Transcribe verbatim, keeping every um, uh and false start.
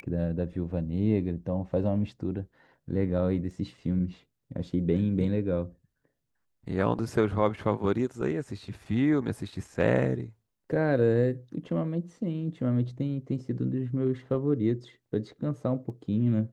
que da, da Viúva Negra, então faz uma mistura legal aí desses filmes. Eu achei bem, bem legal. E é um dos seus hobbies favoritos aí? Assistir filme, assistir série? Cara, é, ultimamente sim, ultimamente tem, tem sido um dos meus favoritos, pra descansar um pouquinho, né?